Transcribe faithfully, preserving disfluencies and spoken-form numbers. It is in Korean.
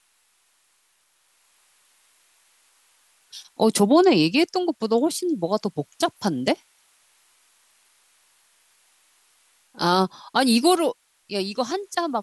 어, 저번에 얘기했던 것보다 훨씬 뭐가 더 복잡한데? 아, 아니, 이거로, 야, 이거 한자 막